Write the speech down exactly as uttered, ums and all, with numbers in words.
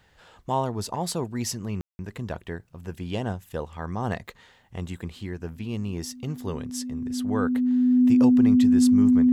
Mahler was also recently named the conductor of the Vienna Philharmonic, and you can hear the Viennese influence in this work. The opening to this movement